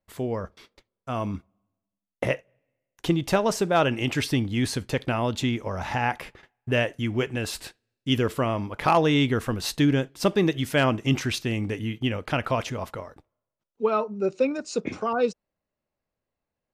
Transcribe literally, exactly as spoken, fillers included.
for. Um, can you tell us about an interesting use of technology or a hack that you witnessed either from a colleague or from a student, something that you found interesting that you, you know, kind of caught you off guard? Well, the thing that surprised